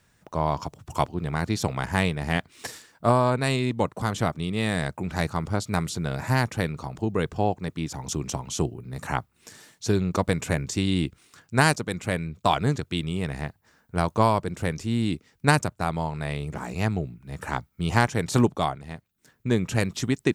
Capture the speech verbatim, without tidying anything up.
ก็ขอบขอบคุณอย่างมากที่ส่งมาให้นะฮะในบทความฉบับนี้เนี่ยกรุงไทยคอมเพสนำเสนอห้าเทรนด์ของผู้บริโภคในปีสองพันยี่สิบนะครับซึ่งก็เป็นเทรนด์ที่น่าจะเป็นเทรนด์ต่อเนื่องจากปีนี้นะฮะแล้วก็เป็นเทรนด์ที่น่าจับตามองในหลายแง่มุมนะครับมีห้าเทรนด์สรุปก่อนนะฮะหนึ่งเทรนด์ชีวิตติด